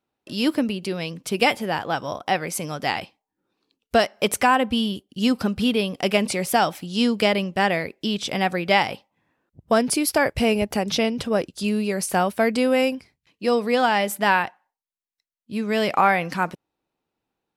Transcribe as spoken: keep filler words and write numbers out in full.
you can be doing to get to that level every single day. But it's got to be you competing against yourself, you getting better each and every day. Once you start paying attention to what you yourself are doing, you'll realize that you really are in competition.